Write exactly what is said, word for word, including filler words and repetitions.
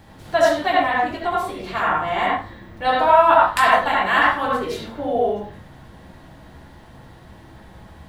แต่ชุดแต่งงานพี่ก็ต้องสีขาวแม้แล้วก็อาจจะแต่งหน้าโทนสีชมพู